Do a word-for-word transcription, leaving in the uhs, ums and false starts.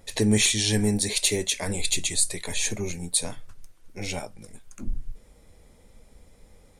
Czy ty myślisz, że między chcieć a nie chcieć jest jakaś różnica? Żadnej.